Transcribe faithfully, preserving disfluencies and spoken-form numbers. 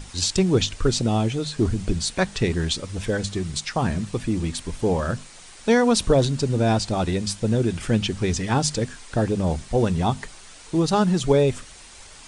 distinguished personages who had been spectators of the fair student's triumph a few weeks before. There was present in the vast audience the noted French ecclesiastic, Cardinal Polignac, who was on his way